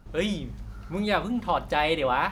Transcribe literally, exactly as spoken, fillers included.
เฮ้ยมึงอย่าเพิ่งถอดใจเดี๋ยววะ